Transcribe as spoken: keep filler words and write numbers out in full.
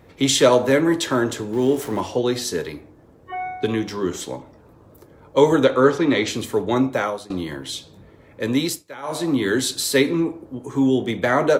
He shall then return to rule from a holy city, the New Jerusalem, over the earthly nations for one thousand years. And these thousand years, Satan, who will be bound up